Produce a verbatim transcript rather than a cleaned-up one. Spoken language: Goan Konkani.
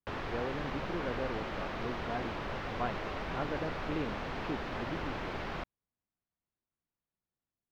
यावयल्यान दुसऱ्या जाग्यार वचपाक लायक गाडी बायक ह्या जाग्यार प्लेन शीप हेजी यूज करता.